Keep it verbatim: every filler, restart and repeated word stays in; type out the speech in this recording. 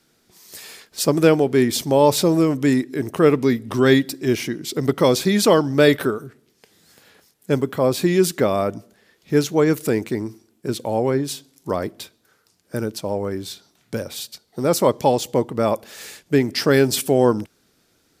Some of them will be small, some of them will be incredibly great issues. And because he's our maker, and because he is God, his way of thinking is always right, and it's always best. And that's why Paul spoke about being transformed.